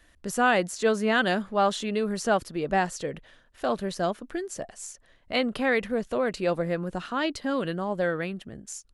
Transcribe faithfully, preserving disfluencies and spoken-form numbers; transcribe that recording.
Besides, Josiana, while she knew herself to be a bastard, felt herself a princess, and carried her authority over him with a high tone in all their arrangements.